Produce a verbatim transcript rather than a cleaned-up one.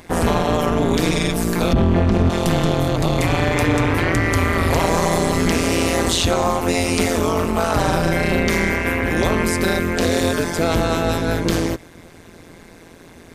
far we've come. Hold me and show me you're mine, one step at a time.